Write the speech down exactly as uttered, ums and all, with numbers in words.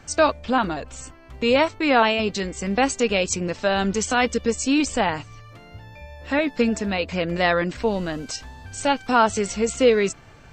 stock plummets. The F B I agents investigating the firm decide to pursue Seth, hoping to make him their informant. Seth passes his series